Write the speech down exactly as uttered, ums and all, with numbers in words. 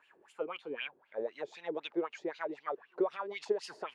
Foi muito, né? Ia ser, bo dopiero przyjechaliśmy, ale kochani, czy jeszcze coś